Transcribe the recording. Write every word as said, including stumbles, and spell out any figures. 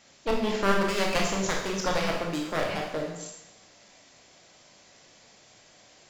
Preferably, I'm guessing something's going to happen before it happens.